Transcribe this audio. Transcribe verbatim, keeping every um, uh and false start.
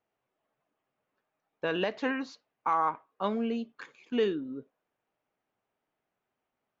The letters are only clue.